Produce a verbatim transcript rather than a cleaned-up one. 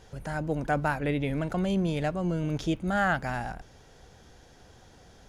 ตาบ่งตาบาปเลยเดี๋ยวมันก็ไม่มีแล้วป่ะมึงมึงคิดมากอ่ะ